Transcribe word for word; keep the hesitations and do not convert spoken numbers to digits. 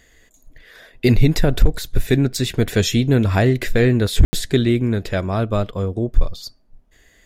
In Hintertux befindet sich mit verschiedenen Heilquellen das höchstgelegene Thermalbad Europas.